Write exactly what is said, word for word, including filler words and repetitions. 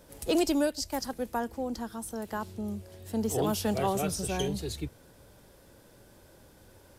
Irgendwie die Möglichkeit hat mit Balkon, Terrasse, Garten, finde ich es immer schön, draußen zu sein. Es gibt